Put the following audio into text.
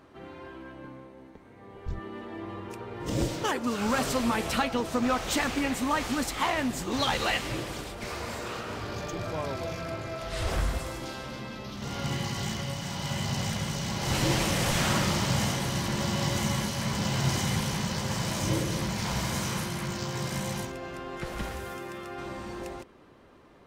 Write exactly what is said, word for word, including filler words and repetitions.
I will wrestle my title from your champion's lifeless hands, Lilith! Too far away.